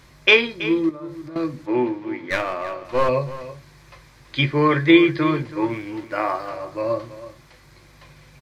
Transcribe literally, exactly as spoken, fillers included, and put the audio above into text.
Egulannak bújjába, kifordított bundába.